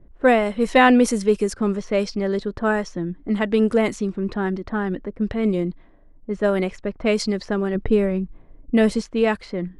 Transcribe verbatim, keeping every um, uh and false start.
Frere, who found Missus Vickers' conversation a little tiresome, and had been glancing from time to time at the companion, as though in expectation of someone appearing, noticed the action,